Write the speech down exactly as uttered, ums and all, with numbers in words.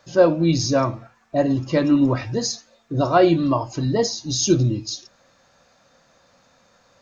Yufa Wiza ar lkanun weḥd-s, dɣa yemmeɣ fell-as, yessuden-itt.